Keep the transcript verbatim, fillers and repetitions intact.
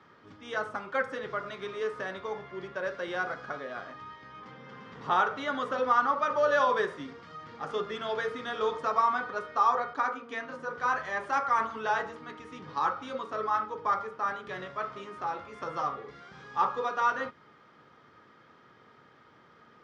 या संकट से निपटने के लिए सैनिकों को पूरी तरह तैयार रखा गया है। भारतीय मुसलमानों पर बोले ओवैसी। असदुद्दीन ओवैसी ने लोकसभा में प्रस्ताव रखा कि केंद्र सरकार ऐसा कानून लाए जिसमें किसी भारतीय मुसलमान को पाकिस्तानी कहने पर तीन साल की सजा हो। आपको बता दें